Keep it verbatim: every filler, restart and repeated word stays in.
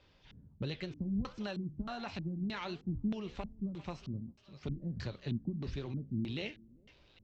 ولكن صوتنا لصالح جميع الفصول فصلا فصلا، في الآخر الكل في رمته لا